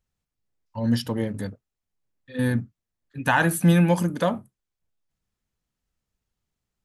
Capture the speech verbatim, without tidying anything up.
هو مش طبيعي بجد. آه، انت عارف مين المخرج بتاعه؟